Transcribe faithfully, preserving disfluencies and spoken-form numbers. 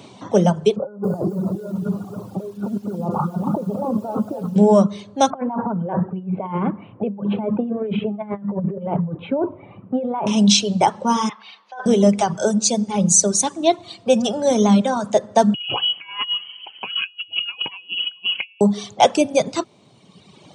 của lòng biết ơn. Mùa mà còn là khoảng lặng quý giá để một trái tim Regina cùng dừng lại một chút, nhìn lại hành trình đã qua và gửi lời cảm ơn chân thành sâu sắc nhất đến những người lái đò tận tâm đã kiên nhẫn thắp